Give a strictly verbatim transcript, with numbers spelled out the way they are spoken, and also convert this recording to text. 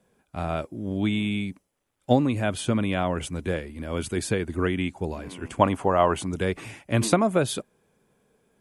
uh, we only have so many hours in the day, you know, as they say, the great equalizer, twenty-four hours in the day. And some of us